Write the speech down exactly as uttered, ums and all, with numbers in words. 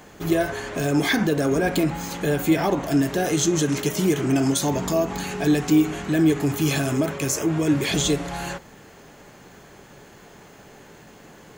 محددة، ولكن في عرض النتائج يوجد الكثير من المسابقات التي لم يكن فيها مركز أول بحجة